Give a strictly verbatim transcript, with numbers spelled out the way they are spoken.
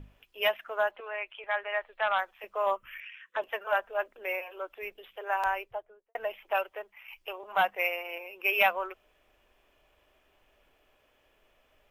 iazko datuekin alderatuta antzeko antzeko datuak lotu dituztela aipatu dute, naiz eta aurten egun bat gehiago